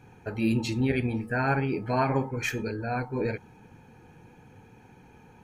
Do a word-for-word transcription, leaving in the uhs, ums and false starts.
di ingegneri militari, varo, prosciugò il lago e